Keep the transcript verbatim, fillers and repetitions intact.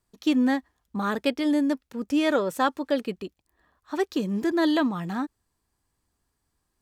എനിക്ക് ഇന്ന് മാർക്കറ്റിൽ നിന്ന് പുതിയ റോസാപ്പൂക്കൾ കിട്ടി. അവയ്ക്ക് എന്ത് നല്ല മണാ.